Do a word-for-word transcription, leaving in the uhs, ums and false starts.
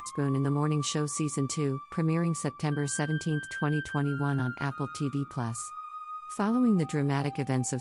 Spoon in the Morning Show Season two, premiering September seventeenth, twenty twenty-one on Apple T V plus. Following the dramatic events of